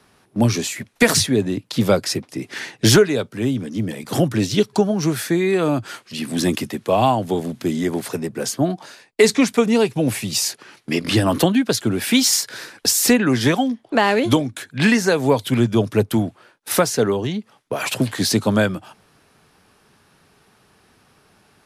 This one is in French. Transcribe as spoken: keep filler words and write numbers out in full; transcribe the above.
Moi, je suis persuadé qu'il va accepter. Je l'ai appelé, il m'a dit, mais avec grand plaisir, comment je fais ? Je dis, vous inquiétez pas, on va vous payer vos frais de déplacement. Est-ce que je peux venir avec mon fils ? Mais bien entendu, parce que le fils, c'est le gérant. Bah oui. Donc, les avoir tous les deux en plateau face à Laurie, bah, je trouve que c'est quand même